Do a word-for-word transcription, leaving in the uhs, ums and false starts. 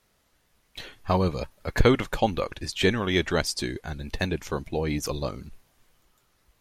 However, a code of conduct is generally addressed to and intended for employees alone.